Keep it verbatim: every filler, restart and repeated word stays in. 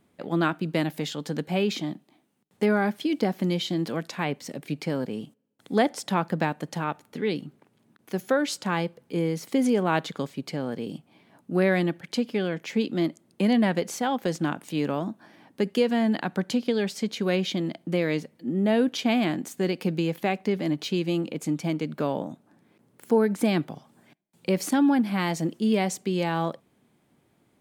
It will not be beneficial to the patient. There are a few definitions or types of futility. Let's talk about the top three. The first type is physiological futility, wherein a particular treatment in and of itself is not futile, but given a particular situation, there is no chance that it could be effective in achieving its intended goal. For example, if someone has an E S B L